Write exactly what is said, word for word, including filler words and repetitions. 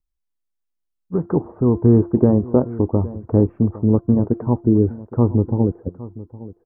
Rick also appears to gain sexual gratification from looking at a copy of Cosmopolitan.